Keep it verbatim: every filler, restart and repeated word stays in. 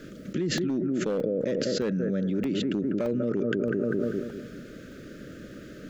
Please look for Edson when you reach to Palmer Road.